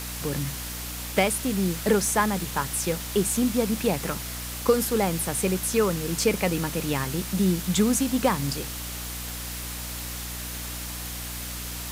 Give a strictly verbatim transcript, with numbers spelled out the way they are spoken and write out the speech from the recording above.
Testi di Rossana Di Fazio e Silvia Di Pietro. Consulenza, selezione e ricerca dei materiali di Giusy Di Gangi.